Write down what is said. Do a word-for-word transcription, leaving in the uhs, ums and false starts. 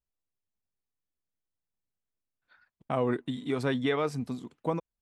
Ahora, y, y, o sea, llevas entonces, ¿cuándo?